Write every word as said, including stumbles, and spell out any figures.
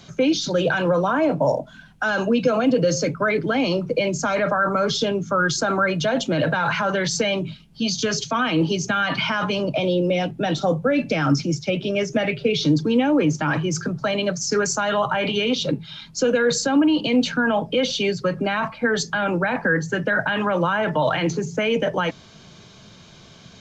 facially unreliable. Um, we go into this at great length inside of our motion for summary judgment about how they're saying he's just fine. He's not having any man- mental breakdowns. He's taking his medications. We know he's not. He's complaining of suicidal ideation. So there are so many internal issues with NAVCARE's own records that they're unreliable. And to say that, like,